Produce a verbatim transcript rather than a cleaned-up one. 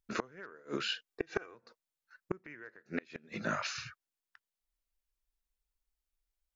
For heroes, they felt, would be recognition enough.